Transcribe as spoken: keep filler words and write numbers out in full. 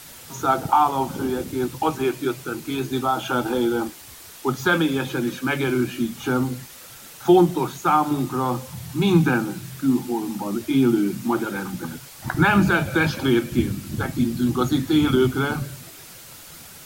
ország államfőjeként azért jöttem Kézdivásárhelyre, hogy személyesen is megerősítsem, fontos számunkra minden külhonban élő magyar ember. Nemzet testvérként tekintünk az itt élőkre,